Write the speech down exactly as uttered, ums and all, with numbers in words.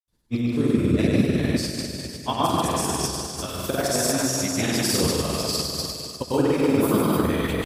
including negative offices, effects, and anti-solos.